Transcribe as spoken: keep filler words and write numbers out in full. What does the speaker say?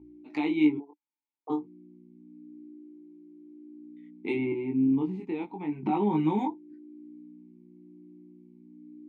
la calle, ¿no? Eh, no sé si te había comentado o no,